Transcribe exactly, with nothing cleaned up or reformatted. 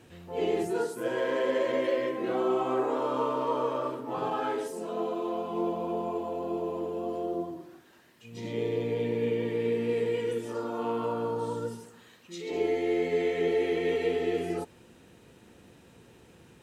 is the Savior of my soul. Jesus, Jesus.